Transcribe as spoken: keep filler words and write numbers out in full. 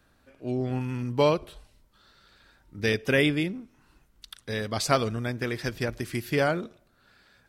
un bot de trading eh, basado en una inteligencia artificial